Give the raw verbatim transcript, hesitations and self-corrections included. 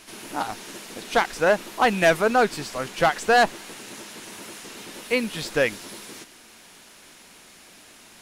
Ah, there's tracks there. I never noticed those tracks there. Interesting.